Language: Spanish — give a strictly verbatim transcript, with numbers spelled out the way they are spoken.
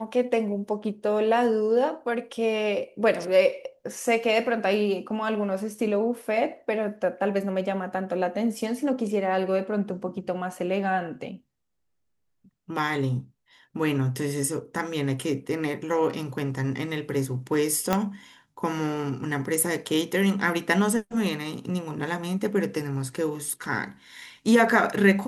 como que tengo un poquito la duda porque, bueno, de- sé que de pronto hay como algunos estilo buffet, pero ta- tal vez no me llama tanto la atención, sino quisiera algo de pronto un poquito más elegante. Vale. Bueno, entonces eso también hay que tenerlo en cuenta en, en el presupuesto como una empresa de catering. Ahorita no se me viene ninguna a la mente, pero tenemos que buscar. Y acá